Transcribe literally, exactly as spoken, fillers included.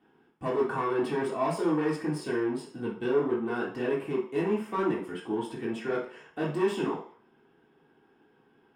Public commenters also raised concerns the bill would not dedicate any funding for schools to construct additional